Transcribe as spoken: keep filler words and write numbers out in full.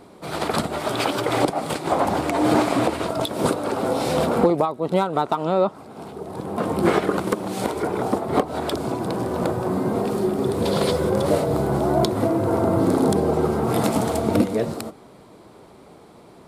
Wih, bagusnya batangnya loh. Ini guys.